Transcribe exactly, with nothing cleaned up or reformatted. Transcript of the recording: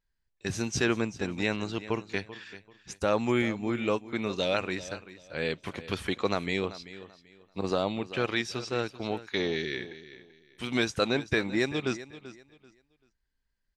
Es en serio, me entendían, no sé por qué. Estaba muy, muy loco y nos daba risa, eh, porque pues fui con amigos. Nos daba mucha risa, o sea, como que, pues me están entendiendo, les-